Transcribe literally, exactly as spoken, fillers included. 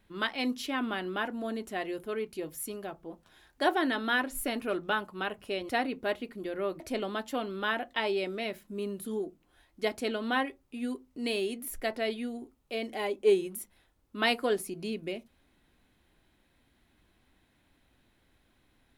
ma en chairman mar Monetary Authority of Singapore, Gavana mar Central Bank mar Kenya, Daktari Patrick Njoroge, jatelo machon mar I M F Min Zhou, jatelo mar UNAIDS kata U N I AIDS Michael Sidibe,